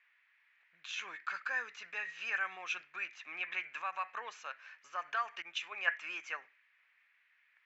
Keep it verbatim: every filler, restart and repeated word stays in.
Джой, какая у тебя вера может быть? Мне, блядь, два вопроса задал, ты ничего не ответил.